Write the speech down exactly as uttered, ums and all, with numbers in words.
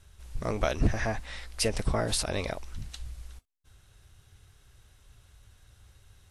Wrong button. Haha. Xanthoclara signing out.